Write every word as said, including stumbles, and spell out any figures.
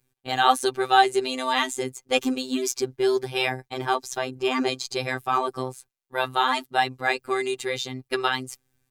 It also provides amino acids that can be used to build hair and helps fight damage to hair follicles. Revived by Brightcore Nutrition combines